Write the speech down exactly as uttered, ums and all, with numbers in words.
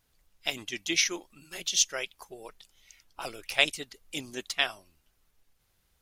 and judicial magistrate court are located in the town.